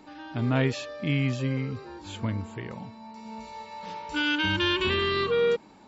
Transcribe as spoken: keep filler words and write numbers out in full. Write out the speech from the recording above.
a nice, easy swing feel.